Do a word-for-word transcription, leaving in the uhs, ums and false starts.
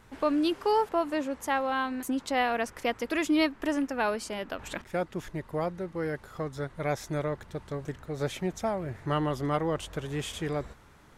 U pomników powyrzucałam znicze oraz kwiaty, które już nie prezentowały się dobrze. Kwiatów nie kładę, bo jak chodzę raz na rok, to to tylko zaśmiecały. Mama zmarła czterdzieści lat